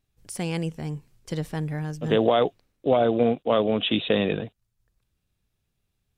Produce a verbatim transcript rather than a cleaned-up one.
say anything to defend her husband. Okay, why why won't why won't she say anything?